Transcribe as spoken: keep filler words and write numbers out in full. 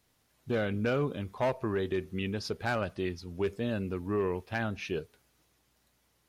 There are no incorporated municipalities within the rural township.